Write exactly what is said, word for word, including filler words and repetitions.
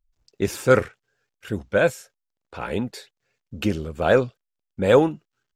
Uthr, rhywbeth, paent, gulddail, mewn,